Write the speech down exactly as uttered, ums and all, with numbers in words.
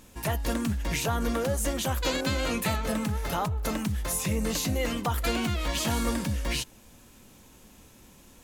Тәттім, жаным өзің жақтың, тәттім, таптым, сен ішінен бақтың, жаным.